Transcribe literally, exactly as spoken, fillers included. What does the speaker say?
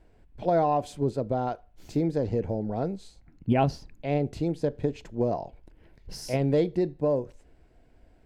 playoffs was about teams that hit home runs. Yes. And teams that pitched well. And they did both.